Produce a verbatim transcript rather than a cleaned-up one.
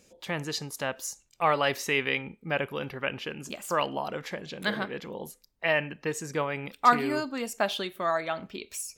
transition steps are life-saving medical interventions yes. for a lot of transgender uh-huh. individuals. And this is going to... Arguably, especially for our young peeps.